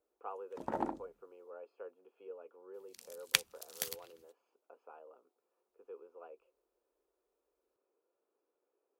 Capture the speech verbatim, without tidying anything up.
probably the turning point for me where I started to feel, like, really terrible for everyone in this asylum. Because it was like,